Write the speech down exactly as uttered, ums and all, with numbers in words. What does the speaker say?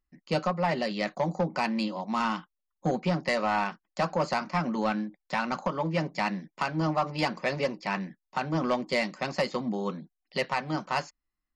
เกี่ยวกับรายละเอียดของโครงการนี้ออกมาฮู้เพียงแต่ว่าจะก่อสร้างทางด่วนจากนครหลวงเวียงจันทน์ผ่านเมืองวังเวียงแขวงเวียงจันทน์ผ่านเมืองหลวงแจ้งแขวงไสสมบูรณ์และผ่านเมืองพัส